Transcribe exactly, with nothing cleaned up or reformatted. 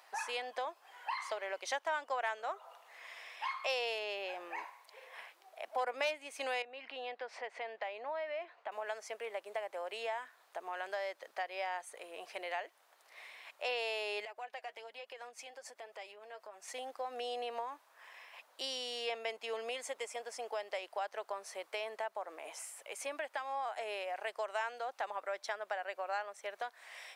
por ciento sobre lo que ya estaban cobrando. Eh, por mes diecinueve mil quinientos sesenta y nueve, estamos hablando siempre de la quinta categoría, estamos hablando de tareas eh, en general. Eh, la cuarta categoría quedó en ciento setenta y uno coma cinco mínimo y en veintiún mil setecientos cincuenta y cuatro coma setenta por mes. Eh, siempre estamos eh, recordando, estamos aprovechando para recordar, ¿no es cierto?,